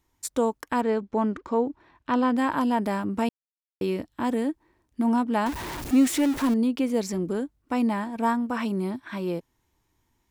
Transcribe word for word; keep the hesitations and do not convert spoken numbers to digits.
Stock आरो बन्डखौ आलादा आलादा बायनो हायो आरो नङाब्ला मिउचुयेल फान्डनि गेजेरजोंबो बायना रां बाहायनो हायो।